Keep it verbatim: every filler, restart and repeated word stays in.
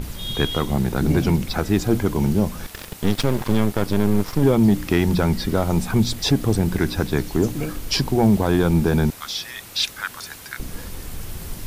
됐다고 합니다. 근데 네. 좀 자세히 살펴보면요. 이천구 년까지는 훈련 및 게임 장치가 한 삼십칠 퍼센트를 차지했고요. 네. 축구공 관련되는 것이 십팔 퍼센트,